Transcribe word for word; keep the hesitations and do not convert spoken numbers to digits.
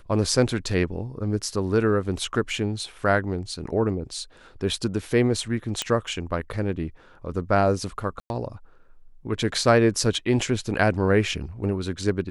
On the center table, amidst a litter of inscriptions, fragments, and ornaments, there stood the famous reconstruction by Kennedy of the Baths of Karkala, which excited such interest and admiration when it was exhibited